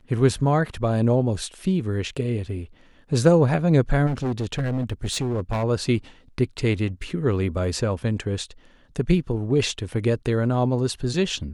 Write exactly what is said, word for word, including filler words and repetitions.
It was marked by an almost feverish gaiety, as though, having apparently determined to pursue a policy dictated purely by self-interest, the people wished to forget their anomalous position